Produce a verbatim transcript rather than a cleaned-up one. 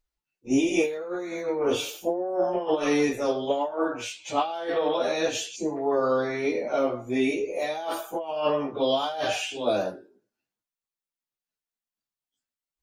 The area was formerly the large tidal estuary of the Afon Glaslyn.